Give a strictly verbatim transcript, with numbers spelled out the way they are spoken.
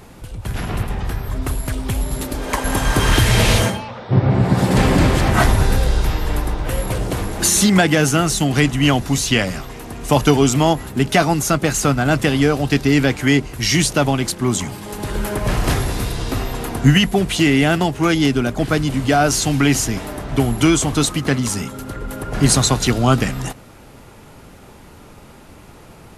Six magasins sont réduits en poussière. Fort heureusement, les quarante-cinq personnes à l'intérieur ont été évacuées juste avant l'explosion. Huit pompiers et un employé de la compagnie du gaz sont blessés, dont deux sont hospitalisés. Ils s'en sortiront indemnes.